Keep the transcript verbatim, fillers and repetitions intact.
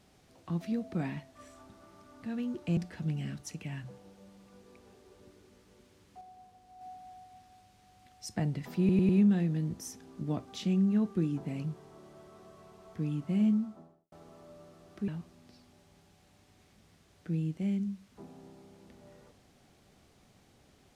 of your breath going in, coming out again. Spend a few moments watching your breathing. Breathe in, breathe out. Breathe in,